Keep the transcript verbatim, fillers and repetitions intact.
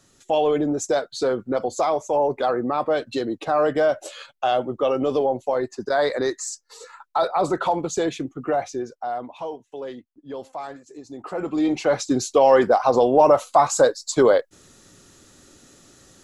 following in the steps of Neville Southall, Gary Mabbutt, Jamie Carragher. Uh, we've got another one for you today, and it's, as the conversation progresses, um, hopefully you'll find it's, it's an incredibly interesting story that has a lot of facets to it.